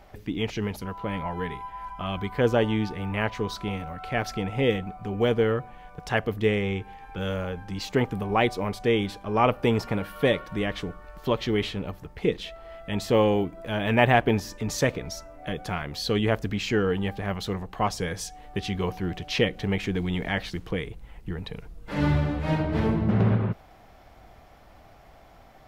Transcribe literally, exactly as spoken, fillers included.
the instruments that are playing already. Uh, because I use a natural skin or calfskin head, the weather, the type of day, the, the strength of the lights on stage, a lot of things can affect the actual fluctuation of the pitch. And so, uh, and that happens in seconds at times. So you have to be sure, and you have to have a sort of a process that you go through to check to make sure that when you actually play, you're in tune.